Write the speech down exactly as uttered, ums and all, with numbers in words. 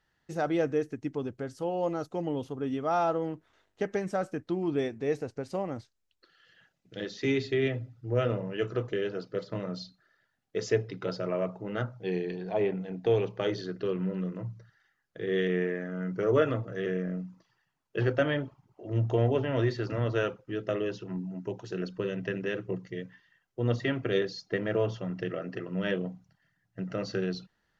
¿Sabías de este tipo de personas? ¿Cómo lo sobrellevaron? ¿Qué pensaste tú de, de estas personas? Eh, sí, sí, bueno, yo creo que esas personas escépticas a la vacuna eh, hay en, en todos los países de todo el mundo, ¿no? Eh, pero bueno, eh, es que también, un- como vos mismo dices, ¿no? O sea, yo tal vez un, un poco se les puede entender porque uno siempre es temeroso ante lo, ante lo nuevo. Entonces,